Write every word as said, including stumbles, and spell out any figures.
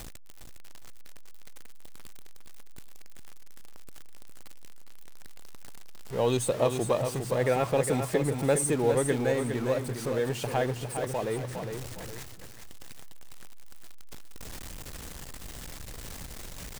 يقعدوا يسقفوا بقى يا جدعان خلاص الفيلم اتمثل والراجل نايم دلوقتي لسه ما بيعملش حاجه، مش هتسقفوا على ايه؟